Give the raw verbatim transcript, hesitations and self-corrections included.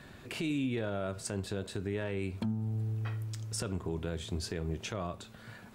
Key uh, centre to the A seven chord, as you can see on your chart,